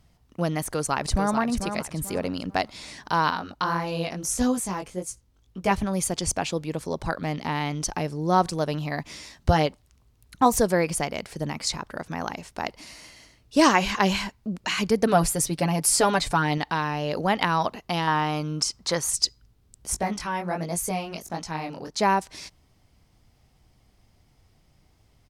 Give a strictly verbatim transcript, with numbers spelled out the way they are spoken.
when this goes live tomorrow goes morning, live tomorrow, so you guys can see what I mean. But um, I am so sad because it's definitely such a special, beautiful apartment, and I've loved living here, but also very excited for the next chapter of my life. But yeah, I, I I did the most this weekend. I had so much fun. I went out and just spent time reminiscing, spent time with Jeff.